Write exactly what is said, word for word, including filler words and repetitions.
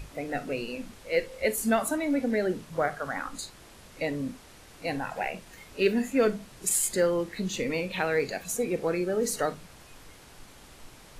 thing that we, it, it's not something we can really work around in, in that way. Even if you're still consuming a calorie deficit, your body really struggles.